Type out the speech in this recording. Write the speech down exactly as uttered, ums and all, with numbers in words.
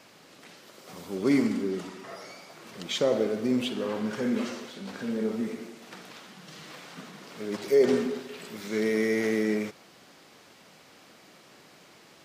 ההורים ואישה וילדים של הרב נחמיה, של נחמיה לביא, בבית אל, ו...